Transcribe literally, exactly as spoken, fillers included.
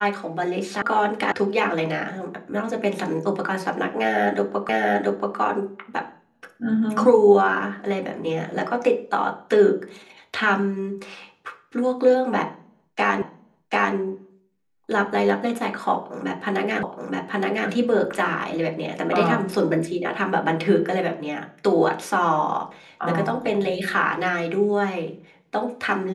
ของบริษัท ก่อน การ ทุกอย่างเลยนะ ไม่ว่าจะเป็นสำ อุปกรณ์สำนักงาน อุปกรณ์ อุปกรณ์แบบ อือฮึ ครัว อะไรแบบเนี้ย แล้วก็ติดต่อตึก ทำ พวกเรื่องแบบการ การรับรายรับรายจ่ายของแบบพนักงาน ของแบบพนักงานที่เบิกจ่าย อะไรแบบเนี้ย แต่ไม่ได้ทำ า ส่วนบัญชีนะ ทำแบบบันทึก อะไรแบบเนี้ย ตรวจสอบ อ๋แล้วก็ต้องเป็น อ เลขานายด้วย ต้องทำ